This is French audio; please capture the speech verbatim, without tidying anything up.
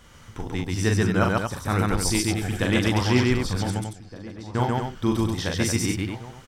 Pour des dizaines de meurtres, certains l'ont pensé fuite à l'étranger, potentiellement, d'autres déjà décédés.